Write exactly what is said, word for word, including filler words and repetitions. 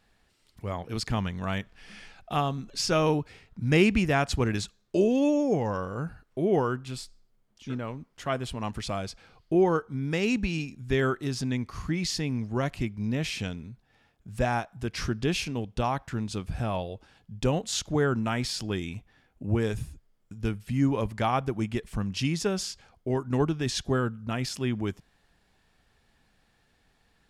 Well, it was coming, right? Um, so maybe that's what it is. Or, or just, sure. you know, try this one on for size. Or maybe there is an increasing recognition that the traditional doctrines of hell don't square nicely with the view of God that we get from Jesus, or nor do they square nicely with